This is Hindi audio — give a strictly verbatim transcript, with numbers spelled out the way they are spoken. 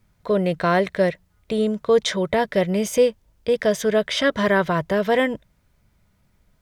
को निकाल कर टीम को छोटा करने से एक असुरक्षा भरा वातावरण।